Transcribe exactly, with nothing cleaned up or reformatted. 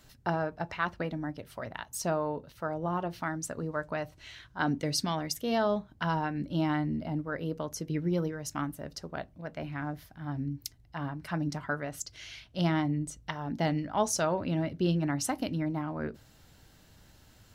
a, a pathway to market for that. So for a lot of farms that we work with, um, they're smaller scale, um, and and we're able to be really responsive to what, what they have um, um, coming to harvest. And um, then also, you know, being in our second year now, we